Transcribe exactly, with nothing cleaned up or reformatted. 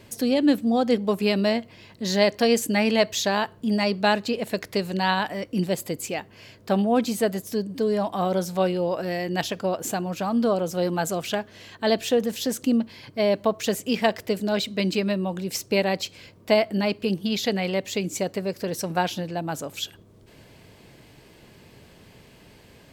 Inwestujemy w młodych, bo wiemy, że to jest najlepsza i najbardziej efektywna inwestycja. To młodzi zadecydują o rozwoju naszego samorządu, o rozwoju Mazowsza, ale przede wszystkim poprzez ich aktywność będziemy mogli wspierać te najpiękniejsze, najlepsze inicjatywy, które są ważne dla Mazowsza.